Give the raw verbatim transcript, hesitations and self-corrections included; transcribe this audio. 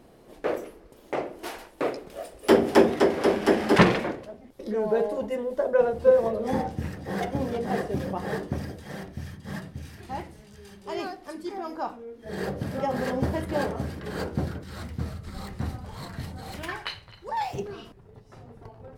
Le bateau démontable à vapeur. Non, il n'est pas ce froid. Allez, un petit peu encore. Regarde, on est presque là. Oui.